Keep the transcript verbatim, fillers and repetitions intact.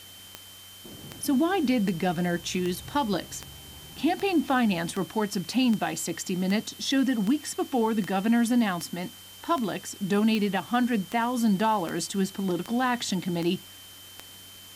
So why did the governor choose Publix? Campaign finance reports obtained by sixty minutes show that weeks before the governor's announcement, Publix donated one hundred thousand dollars to his political action committee